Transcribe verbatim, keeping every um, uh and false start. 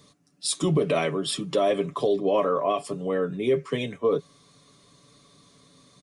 Scuba divers who dive in cold water often wear neoprene hoods.